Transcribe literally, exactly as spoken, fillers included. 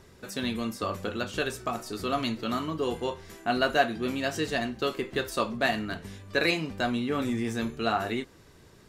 di console per lasciare spazio solamente un anno dopo all'Atari duemilaseicento, che piazzò ben trenta milioni di esemplari.